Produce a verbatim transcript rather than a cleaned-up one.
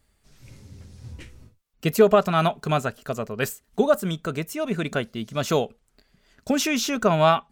月曜パートナーの熊崎和人です。ごがつみっか月曜日振り返っていきましょう。今週いっしゅうかんは